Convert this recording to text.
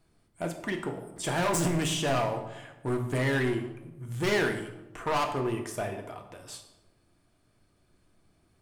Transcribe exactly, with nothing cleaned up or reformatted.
That's pretty cool. Giles and Michelle were very, very properly excited about this.